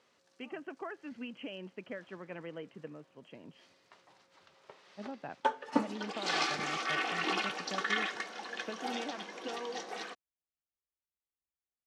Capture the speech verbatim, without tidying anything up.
Because, of course, as we change, the character we're going to relate to the most will change. I love that. I hadn't even thought about that aspect. I think that's exactly it. Especially when you have so